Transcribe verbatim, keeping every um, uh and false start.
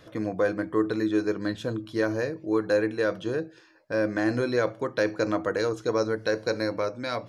आपके मोबाइल में टोटली जो इधर मेंशन किया है वो डायरेक्टली आप जो है मैनुअली आपको टाइप करना पड़ेगा। उसके बाद में टाइप करने के बाद में आप